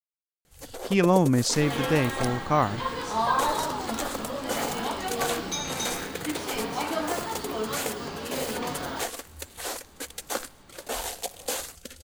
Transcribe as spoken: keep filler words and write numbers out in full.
He alone may save the day for Carl.